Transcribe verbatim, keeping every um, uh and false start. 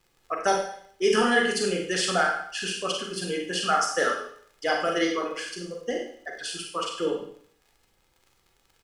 অর্থাৎ এই ধরনের কিছু নির্দেশনা, সুস্পষ্ট কিছু নির্দেশনা আসতে হবে যে আপনাদের এই কর্মসূচির মধ্যে একটা সুস্পষ্ট